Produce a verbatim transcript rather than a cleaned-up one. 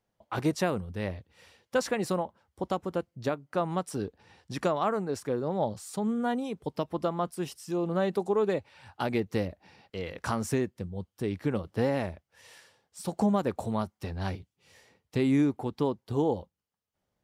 上げちゃうので、確かにそのポタポタ若干待つ時間はあるんですけれども、そんなにポタポタ待つ必要のないところで上げて、えー、完成って持っていくので、そこまで困ってないっていうことと、